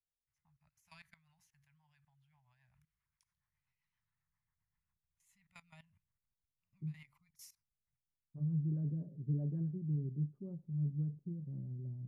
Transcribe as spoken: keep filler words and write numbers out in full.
C'est vrai que maintenant c'est tellement répandu en vrai. C'est pas mal. Bah écoute. J'ai la, ga la galerie de, de toi sur notre voiture. Euh, la...